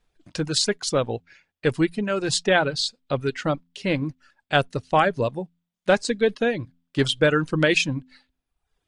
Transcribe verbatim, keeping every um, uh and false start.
to the six level. If we can know the status of the trump king at the five level, that's a good thing. Gives better information